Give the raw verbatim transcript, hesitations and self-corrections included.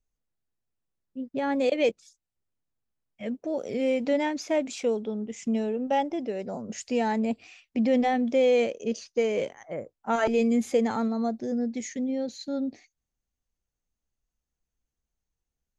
Yani evet, e, bu e, dönemsel bir şey olduğunu düşünüyorum. Bende de öyle olmuştu. Yani bir dönemde işte e, ailenin seni anlamadığını düşünüyorsun.